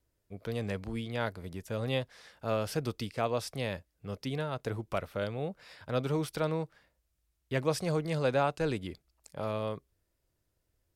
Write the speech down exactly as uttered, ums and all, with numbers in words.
úplně nebují nějak viditelně, se dotýká vlastně Notýna a trhu parfému. A na druhou stranu, jak vlastně hodně hledáte lidi.